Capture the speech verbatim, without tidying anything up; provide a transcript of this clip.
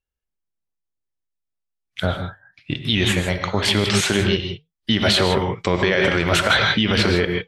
あ、いいいですね。なんかこう仕事するにいい場所と出会えたと言いますか、いい場所で